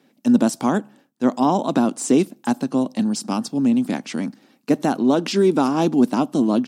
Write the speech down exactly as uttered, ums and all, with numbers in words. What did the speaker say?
And the best part? They're all about safe, ethical, and responsible manufacturing. Get that luxury vibe without the luxury.